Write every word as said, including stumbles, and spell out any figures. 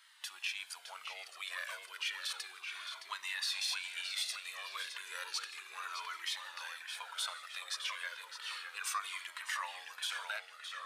to achieve the one goal that we have, which is to win the S E C East, and the only way to do that is to be one and oh every single day. Focus on the things that you have in front of you to control, and so that